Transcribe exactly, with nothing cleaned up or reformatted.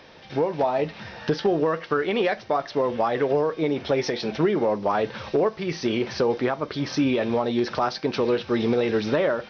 worldwide. This will work for any Xbox worldwide or any PlayStation three worldwide or P C. So if you have a P C and want to use classic controllers for emulators there,